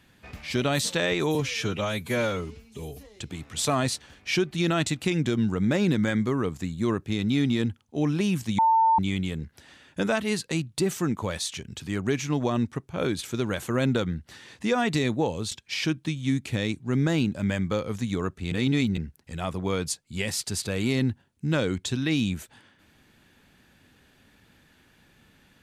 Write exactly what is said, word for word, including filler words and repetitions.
Should I stay or should I go? Or, to be precise, should the United Kingdom remain a member of the European Union or leave the European Union? And that is a different question to the original one proposed for the referendum. The idea was, should the U K remain a member of the European Union? In other words, yes to stay in, no to leave.